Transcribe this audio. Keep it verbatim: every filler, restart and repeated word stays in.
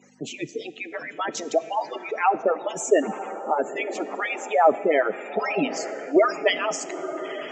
And you, thank you very much. And to all of you out there, listen, uh, things are crazy out there. Please, wear a mask.